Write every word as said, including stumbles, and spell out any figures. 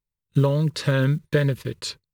long-term benefit.